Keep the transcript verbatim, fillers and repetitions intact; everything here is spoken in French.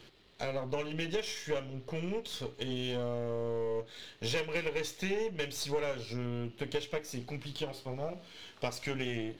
Alors dans l'immédiat, je suis à mon compte et euh, j'aimerais le rester, même si voilà, je te cache pas que c'est compliqué en ce moment, parce que les,